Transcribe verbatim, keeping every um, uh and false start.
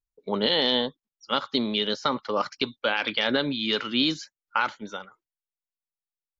اونه وقتی میرسم تا وقتی که برگردم یه ریز حرف میزنم.